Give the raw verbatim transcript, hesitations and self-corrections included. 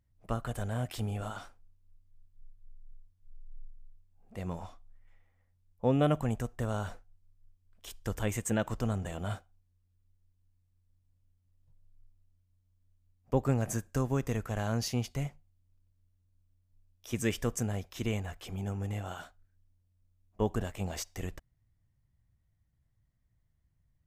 バカだな君は。でも女の子にとってはきっと大切なことなんだよな。僕がずっと覚えてるから安心して。傷一つない綺麗な君の胸は僕だけが知ってる。